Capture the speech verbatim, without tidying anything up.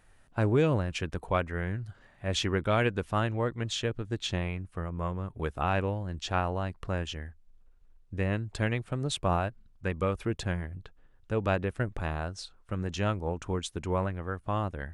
"I will," answered the quadroon, as she regarded the fine workmanship of the chain for a moment with idle and childlike pleasure. Then, turning from the spot, they both returned, though by different paths, from the jungle towards the dwelling of her father.